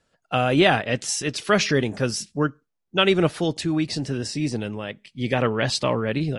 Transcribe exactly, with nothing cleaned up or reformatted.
Uh, yeah, it's it's frustrating because we're not even a full two weeks into the season, and like you got to rest already.